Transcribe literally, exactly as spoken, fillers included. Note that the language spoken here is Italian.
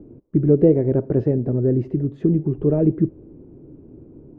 Biblioteca che rappresenta una delle istituzioni culturali più